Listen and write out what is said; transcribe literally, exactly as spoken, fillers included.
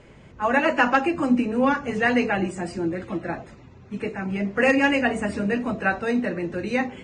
Ahora la etapa que continúa es la legalización del contrato y que también previa legalización del contrato de interventoría